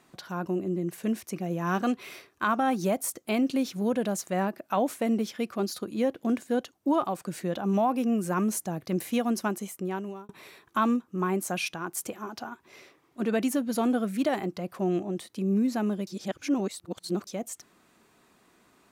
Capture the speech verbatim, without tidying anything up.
Übertragung in den fünfziger Jahren. Aber jetzt endlich wurde das Werk aufwendig rekonstruiert und wird uraufgeführt am morgigen Samstag, dem vierundzwanzigsten Januar, am Mainzer Staatstheater. Und über diese besondere Wiederentdeckung und die mühsame Recherche noch jetzt